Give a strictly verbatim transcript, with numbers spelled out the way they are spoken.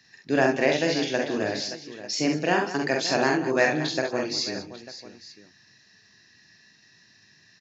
durant tres legislatures, sempre encapçalant governs de coalició.